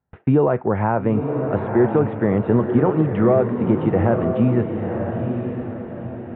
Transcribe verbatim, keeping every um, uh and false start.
feel like we're having a spiritual experience. And look, you don't need drugs to get you to heaven. Jesus